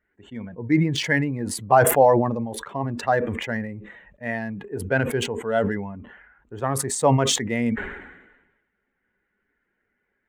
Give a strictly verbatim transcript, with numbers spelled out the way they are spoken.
the human. Obedience training is by far one of the most common type of training and is beneficial for everyone. There's honestly so much to gain.